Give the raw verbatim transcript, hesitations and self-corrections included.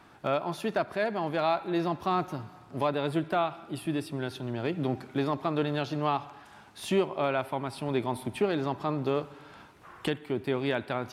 Euh, ensuite, après, ben, on verra les empreintes, on verra des résultats issus des simulations numériques, donc les empreintes de l'énergie noire sur euh, la formation des grandes structures et les empreintes de quelques théories alternatives